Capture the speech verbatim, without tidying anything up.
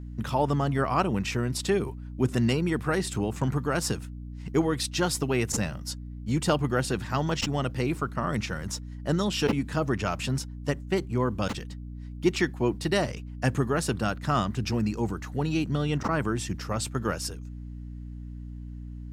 can call them on your auto insurance too with the Name Your Price tool from Progressive. It works just the way it sounds. You tell Progressive how much you want to pay for car insurance, and they'll show you coverage options that fit your budget. Get your quote today at Progressive dot com to join the over twenty-eight million drivers who trust Progressive.